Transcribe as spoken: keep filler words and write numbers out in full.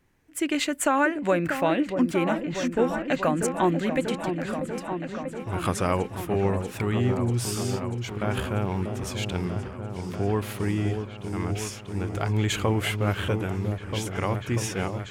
ist eine Zahl, die ihm gefällt und je nach Ausspruch eine ganz andere Bedeutung bekommt. Man kann es auch for three aussprechen und das ist dann for free. Wenn man es nicht Englisch aussprechen kann, dann ist es gratis. Ja.